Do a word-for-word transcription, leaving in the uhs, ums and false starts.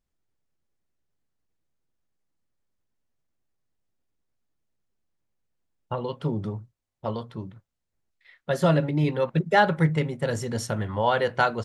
Falou tudo. Falou tudo. Mas olha, menino, obrigado por ter me trazido essa memória, tá?